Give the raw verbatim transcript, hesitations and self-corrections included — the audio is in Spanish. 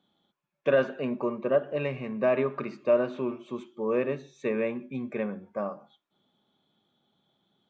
Tras encontrar el legendario Cristal Azul sus poderes se ven incrementados.